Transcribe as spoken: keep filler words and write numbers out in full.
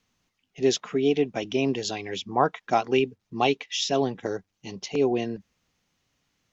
It is created by game designers Mark Gottlieb, Mike Selinker, and Taoin.